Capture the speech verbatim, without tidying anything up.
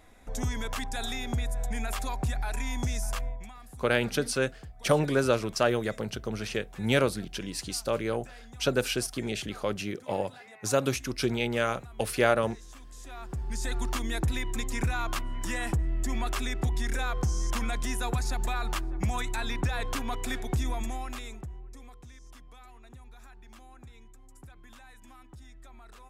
Koreańczycy ciągle zarzucają Japończykom, że się nie rozliczyli z historią, przede wszystkim jeśli chodzi o zadośćuczynienia ofiarom.